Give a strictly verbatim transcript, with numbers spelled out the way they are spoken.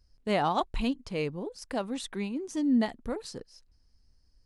They all paint tables, cover screens, and net purses.